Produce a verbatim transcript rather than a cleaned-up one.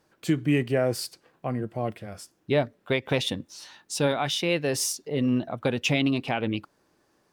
to be a guest on your podcast? Yeah, great question. So I share this in, I've got a training academy